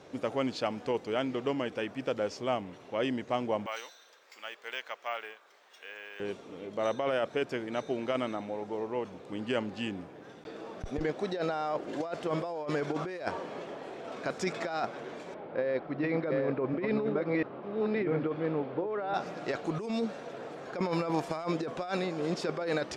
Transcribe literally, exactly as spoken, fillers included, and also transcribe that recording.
itakuwa ni cha mtoto. Yaani Dodoma itaipita Dar es Salaam kwa hii mipango ambayo tunaipeleka pale e, barabara ya Pete inapoungana na Morogoro Road kuingia mjini. Nimekuja na watu ambao wamebobea katika e, kujenga miundombinu miundombinu bora ya kudumu. Kama mnavyofahamu, Japani ni nchi ambayo ina